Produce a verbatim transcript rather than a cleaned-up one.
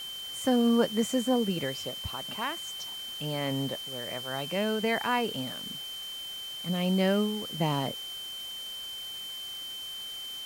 So, this is a leadership podcast, and wherever I go, there I am. And I know that